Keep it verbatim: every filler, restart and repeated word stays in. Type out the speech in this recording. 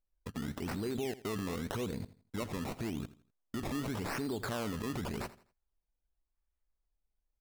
is label ordinal encoding, reference three. This uses a single column of integers.